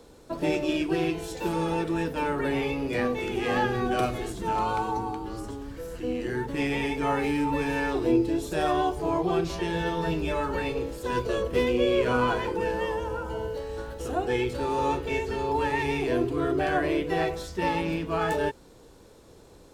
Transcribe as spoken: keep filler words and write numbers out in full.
Piggy Wig stood with a ring at the end of his nose. Peter Pig, are you willing to sell for one shilling your ring? Said the piggy, I will. So they took it away and were married next day by the